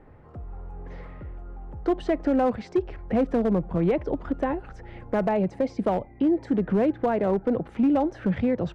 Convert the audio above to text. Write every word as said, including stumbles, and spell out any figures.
Topsector Logistiek heeft daarom een project opgetuigd waarbij het festival Into the Great Wide Open op Vlieland fungeert als